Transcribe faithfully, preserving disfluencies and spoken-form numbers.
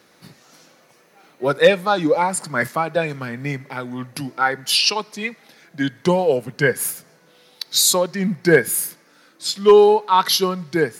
Whatever you ask my Father in my name, I will do. I'm shutting the door of death. Sudden death. Slow action death.